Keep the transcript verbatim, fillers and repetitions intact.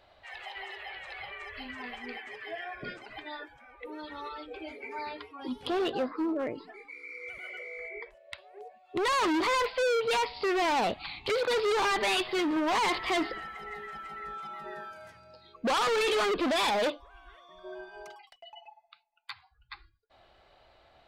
I get it, you're hungry. No, you had food yesterday! Just because you don't have any food left has... What are we doing today?